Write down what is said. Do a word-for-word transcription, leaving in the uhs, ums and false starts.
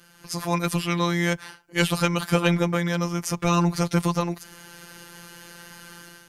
בצפון, איפה שלא יהיה. יש לכם מחקרים גם בעניין הזה, תספר לנו קצת, תפר אותנו קצת.